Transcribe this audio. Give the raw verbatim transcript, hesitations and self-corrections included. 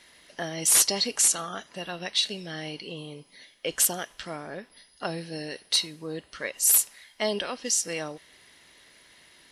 a static site that I've actually made in Excite Pro over to WordPress. And obviously I'll